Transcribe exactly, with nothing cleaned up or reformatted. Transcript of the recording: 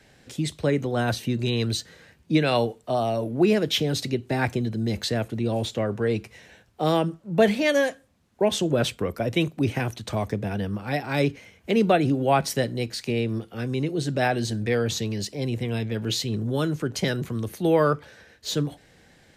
He's played the last few games. You know, uh, we have a chance to get back into the mix after the All-Star break. Um, but Hannah, Russell Westbrook, I think we have to talk about him. I, I anybody who watched that Knicks game, I mean, it was about as embarrassing as anything I've ever seen. One for ten from the floor, some